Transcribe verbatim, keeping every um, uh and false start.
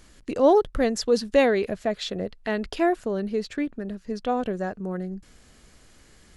The old prince was very affectionate and careful in his treatment of his daughter that morning.